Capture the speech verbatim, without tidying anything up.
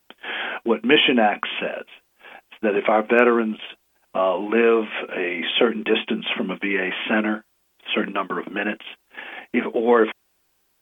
What Mission Act says is that if our veterans uh, live a certain distance from a V A center, a certain number of minutes, if or if